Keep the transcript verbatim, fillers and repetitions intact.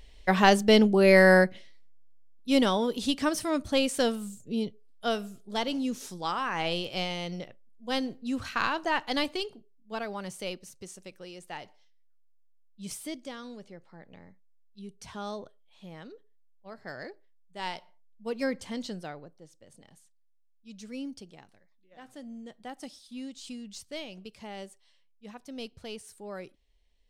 your husband where, you know, he comes from a place of, you know, of letting you fly. And when you have that, and I think what I want to say specifically is that you sit down with your partner, you tell him or her that what your intentions are with this business. You dream together. Yeah. That's a, that's a huge, huge thing, because you have to make place for